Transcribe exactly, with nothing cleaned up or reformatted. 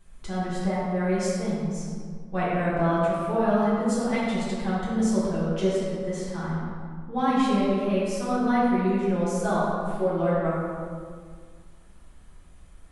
to understand various things. White Marabella Trefoil had been so anxious to come to Mistletoe just at this time. Why she had behaved so unlike her usual self before Lord Rufford